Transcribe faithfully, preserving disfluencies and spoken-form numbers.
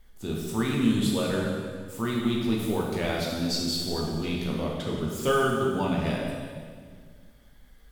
the free newsletter, free weekly forecast, and this is for the week of October third, the one ahead.